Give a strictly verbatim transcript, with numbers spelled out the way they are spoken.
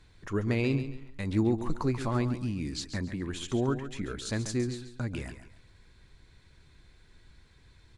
Remain, and you will quickly find ease and be restored to your senses again.